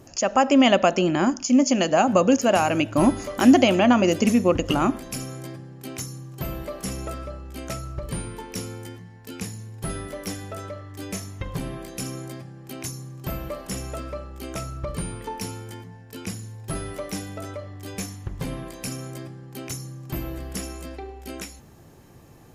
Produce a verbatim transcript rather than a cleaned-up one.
சப்பாத்தி மேலே பார்த்தீங்கன்னா சின்ன சின்னதாக பபிள்ஸ் வர ஆரம்பிக்கும். அந்த டைமில் நம்ம இதை திருப்பி போட்டுக்கலாம்.